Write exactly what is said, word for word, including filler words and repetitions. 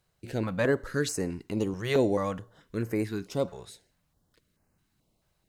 become a better person in the real world when faced with troubles.